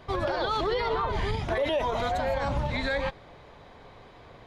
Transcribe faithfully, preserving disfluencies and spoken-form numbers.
A little bit. A little bit. Easy.